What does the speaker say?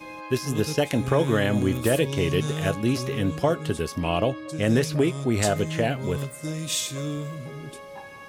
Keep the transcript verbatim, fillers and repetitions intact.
This is the second program we've dedicated, at least in part, to this model, and this week we have a chat with